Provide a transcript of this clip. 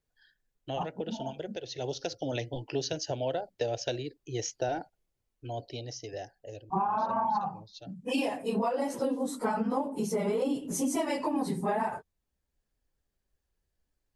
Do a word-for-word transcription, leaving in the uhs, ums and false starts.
No recuerdo su nombre, pero si la buscas como La Inconclusa en Zamora, te va a salir y está, no tienes idea, hermosa, hermosa, Ah, hermosa. sí, igual la estoy buscando y se ve, sí se ve como si fuera